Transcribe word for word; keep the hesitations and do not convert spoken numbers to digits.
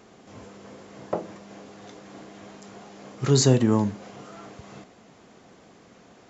разорен